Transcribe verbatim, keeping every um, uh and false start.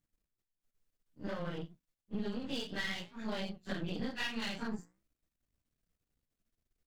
Rồi nướng thịt này, xong rồi chuẩn bị nước canh này, xong